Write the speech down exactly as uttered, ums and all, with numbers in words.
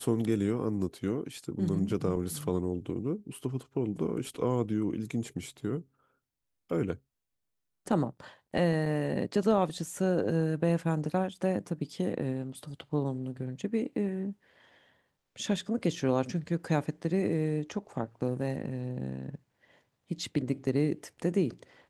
Son geliyor, anlatıyor işte Hı bunların hı. cadı avcısı falan olduğunu. Mustafa Topaloğlu da işte aa diyor, ilginçmiş diyor. Öyle. Tamam. Ee, cadı avcısı e, beyefendiler de tabii ki e, Mustafa Topaloğlu'nu görünce bir e, şaşkınlık geçiriyorlar. Çünkü kıyafetleri e, çok farklı ve e, hiç bildikleri tipte değil.